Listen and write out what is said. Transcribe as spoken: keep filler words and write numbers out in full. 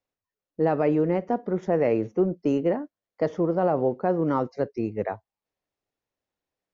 La baioneta procedeix d'un tigre que surt de la boca d'un altre tigre.